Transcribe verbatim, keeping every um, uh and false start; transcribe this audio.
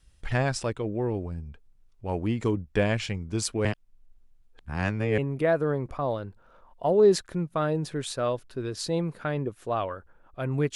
pass like a whirlwind, while we go dashing this way and they. In gathering pollen, always confines herself to the same kind of flower on which